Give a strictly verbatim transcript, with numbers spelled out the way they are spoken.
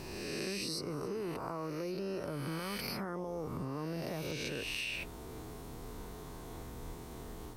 Our Lady of Mount Carmel Roman Catholic Church.